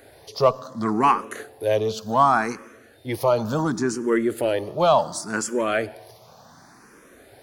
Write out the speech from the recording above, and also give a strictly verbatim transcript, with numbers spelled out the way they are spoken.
struck the rock. That is why you find villages where you find wells. That's why